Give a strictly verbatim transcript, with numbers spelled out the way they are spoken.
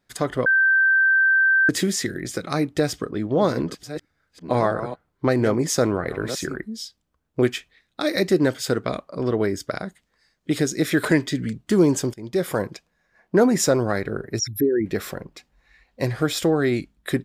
I've talked about the two series that I desperately want are my Nomi Sunrider series, which I, I did an episode about a little ways back, because if you're going to be doing something different, Nomi Sunrider is very different, and her story could